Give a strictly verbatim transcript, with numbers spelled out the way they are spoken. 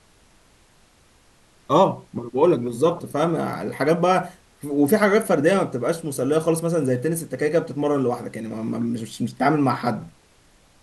اه، ما انا بقول لك بالظبط، فاهم الحاجات بقى. وفي حاجات فرديه ما بتبقاش مسليه خالص، مثلا زي التنس، انت كده كده بتتمرن لوحدك يعني، ما ما- مش مش مش بتتعامل مع حد.